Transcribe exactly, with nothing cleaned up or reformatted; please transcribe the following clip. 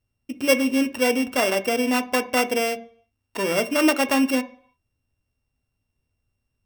इतले बेगीन क्रेडिट कार्डाच्या रिणाक पडटात रे कळच ना म्हाका तांचें